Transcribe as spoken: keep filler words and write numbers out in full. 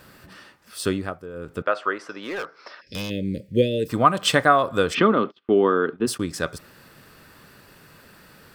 So you have the, the best race of the year. Um, well, if you want to check out the show notes for this week's episode,